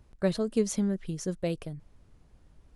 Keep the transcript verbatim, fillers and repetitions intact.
Gretel gives him a piece of bacon.